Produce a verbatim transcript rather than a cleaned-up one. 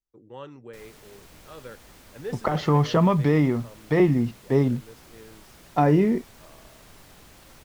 one way or the other. And this o cachorro chama Bale. Bailey. Bailey. Aí